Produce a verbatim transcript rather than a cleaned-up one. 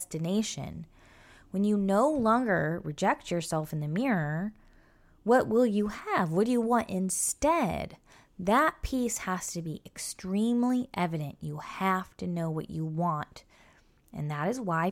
destination. When you no longer reject yourself in the mirror, what will you have? What do you want instead? That piece has to be extremely evident. You have to know what you want. And that is why